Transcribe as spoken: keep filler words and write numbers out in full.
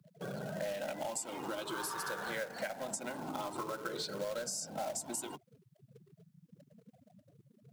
and I'm also a graduate assistant here at the Kaplan Center uh, for Recreation and Wellness, uh, specifically